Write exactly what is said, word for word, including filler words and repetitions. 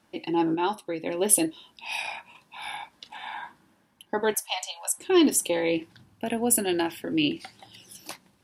and I'm a mouth breather. Listen. Herbert's panting was kind of scary, but it wasn't enough for me.